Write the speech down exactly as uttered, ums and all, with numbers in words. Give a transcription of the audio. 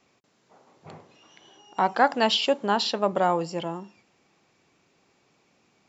а как насчет нашего браузера